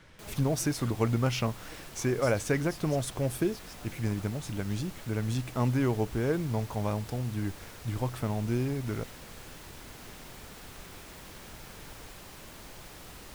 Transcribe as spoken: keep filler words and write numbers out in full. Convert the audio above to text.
financer ce drôle de machin. C'est voilà, c'est exactement ce qu'on fait. Et puis bien évidemment, c'est de la musique, de la musique indé européenne. Donc on va entendre du, du rock finlandais, de la